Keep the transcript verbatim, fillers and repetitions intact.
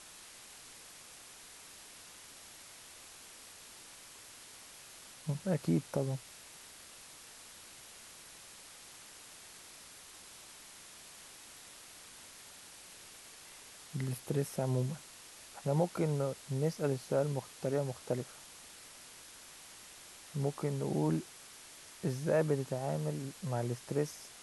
اكيد طبعا. الاسترس عموما، احنا ممكن ن- نسأل السؤال مخ- بطريقة مختلفة. ممكن نقول ازاي بتتعامل مع الاسترس